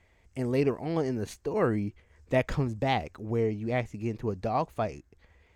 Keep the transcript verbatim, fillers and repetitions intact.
And later on in the story, that comes back where you actually get into a dogfight